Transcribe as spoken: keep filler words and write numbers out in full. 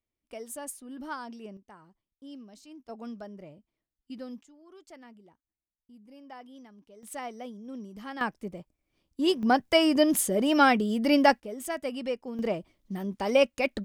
ಕೆಲ್ಸ ಸುಲ್ಭ ಆಗ್ಲಿ ಅಂತ ಈ ಮಷಿನ್ ತಗೊಂಡ್ಬಂದ್ರೆ ಇದೊಂಚೂರೂ ಚೆನಾಗಿಲ್ಲ, ಇದ್ರಿಂದಾಗಿ ನಮ್ ಕೆಲ್ಸ ಎಲ್ಲ ಇನ್ನೂ ನಿಧಾನ ಆಗ್ತಿದೆ. ಈಗ್ ಮತ್ತೆ ಇದನ್ ಸರಿ ಮಾಡಿ ಇದ್ರಿಂದ ಕೆಲ್ಸ ತೆಗಿಬೇಕೂಂದ್ರೆ ನನ್ ತಲೆ ಕೆಟ್ಟ್